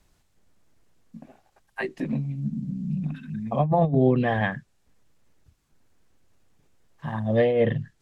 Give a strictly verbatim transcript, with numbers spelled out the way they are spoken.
Ahí ten- Vamos una. A ver.